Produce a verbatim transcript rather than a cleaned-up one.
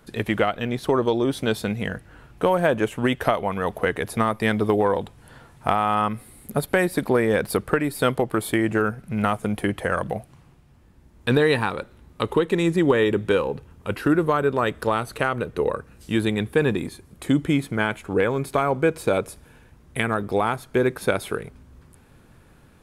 If you got any sort of a looseness in here, go ahead, just recut one real quick. It's not the end of the world. Um, that's basically it. It's a pretty simple procedure, nothing too terrible. And there you have it. A quick and easy way to build a true divided like glass cabinet door using Infinity's two-piece matched rail and style bit sets and our glass bit accessory.